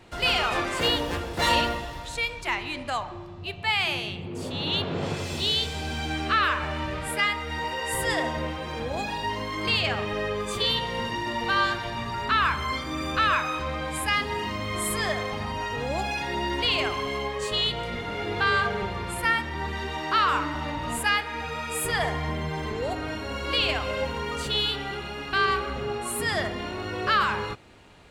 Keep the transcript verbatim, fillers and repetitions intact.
六七停，伸展运动，预备起，一、二、三、四、五、六、七、八、二、二、三、四、五、六、七、八、三、二、三、四、五、六、七、八、四、二。